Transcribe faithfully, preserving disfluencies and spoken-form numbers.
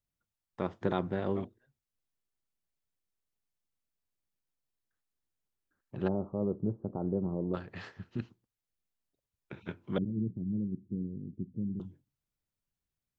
تعرف تلعب بيها أوي؟ لا خالص، لسه اتعلمها والله. بقالي لسه عمالة بت- بتتكلم.